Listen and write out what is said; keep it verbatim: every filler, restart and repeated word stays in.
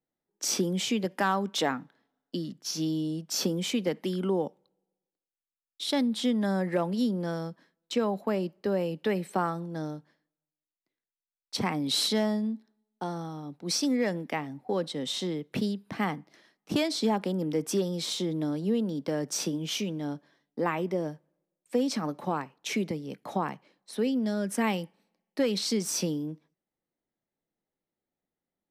情绪的高涨以及情绪的低落，甚至呢容易呢就会对对方呢产生呃不信任感或者是批判。天使要给你们的建议是呢，因为你的情绪呢来得非常的快，去得也快，所以呢在对事情